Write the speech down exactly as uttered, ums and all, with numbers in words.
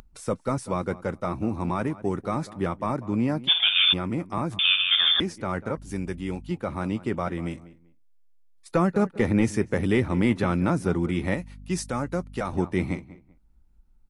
सबका स्वागत करता हूं हमारे पॉडकास्ट व्यापार दुनिया की दुनिया में। आज स्टार्टअप जिंदगियों की कहानी के बारे में। स्टार्टअप कहने से पहले हमें जानना जरूरी है कि स्टार्टअप क्या होते हैं।